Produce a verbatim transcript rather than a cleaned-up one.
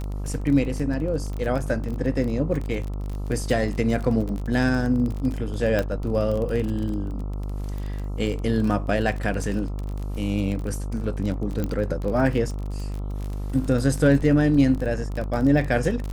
ese primer escenario era bastante entretenido porque pues ya él tenía como un plan, incluso se había tatuado el, eh, el mapa de la cárcel, eh, pues lo tenía oculto dentro de tatuajes. Entonces todo el tema de mientras escapaban de la cárcel,